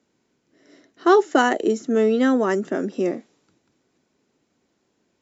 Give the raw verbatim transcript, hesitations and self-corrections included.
How Far IS Marina one from here